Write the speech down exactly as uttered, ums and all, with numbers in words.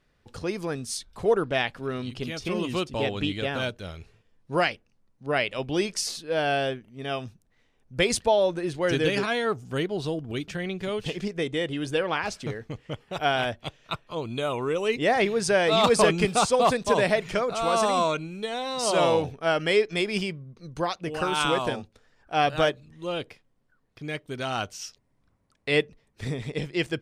Cleveland's quarterback room you continues can't throw the football to get when beat you get down. That done. Right, right. Obliques, uh, you know, baseball is where did they the, hire Vrabel's old weight training coach? Maybe they did. He was there last year. uh, oh no, really? Yeah, he was. A, he oh, was a consultant no. to the head coach, wasn't he? Oh no! So uh, may, maybe he brought the wow. curse with him. Uh, but uh, look, connect the dots. It if, if the